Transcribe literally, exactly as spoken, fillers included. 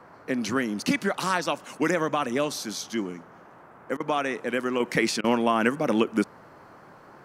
in dreams. Keep your eyes off what everybody else is doing. Everybody at every location online, everybody look this